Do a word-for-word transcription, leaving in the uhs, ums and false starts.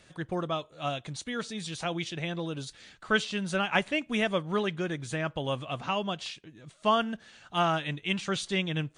report about uh, conspiracies, just how we should handle it as Christians. And I, I think we have a really good example of, of how much fun uh, and interesting and